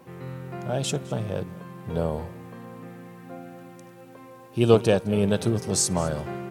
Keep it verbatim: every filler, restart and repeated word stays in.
I shook my head. No. He looked at me in a toothless smile.